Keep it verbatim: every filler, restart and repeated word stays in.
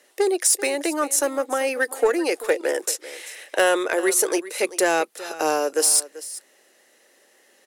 been expanding on some of my recording equipment. Um, I recently picked up uh, this